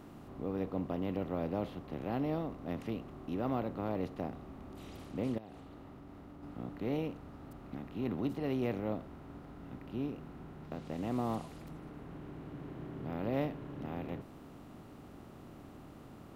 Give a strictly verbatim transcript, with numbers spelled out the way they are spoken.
Huevo de compañero roedor subterráneo. En fin, y vamos a recoger esta. Venga. Ok. Aquí el buitre de hierro. Aquí lo tenemos. Vale. A ver.